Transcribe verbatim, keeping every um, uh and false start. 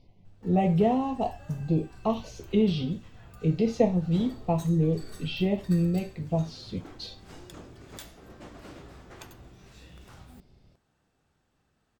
La gare de Ars-Égy est desservie par le Gjernekvassut.